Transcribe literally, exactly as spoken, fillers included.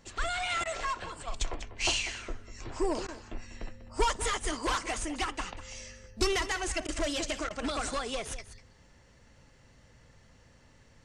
Hoțață, hoacă, sunt gata! Dumneata văd că te foiești de acolo până acolo! Mă foiesc!